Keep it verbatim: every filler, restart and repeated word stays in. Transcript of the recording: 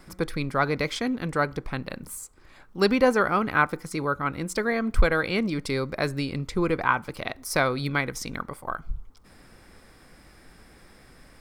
between drug addiction and drug dependence. Libby does her own advocacy work on Instagram, Twitter, and YouTube as the Intuitive Advocate, so you might have seen her before.